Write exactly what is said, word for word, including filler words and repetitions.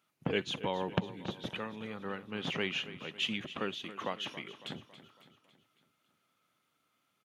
Pittsboro Police is currently under administration by Chief Percy Crutchfield.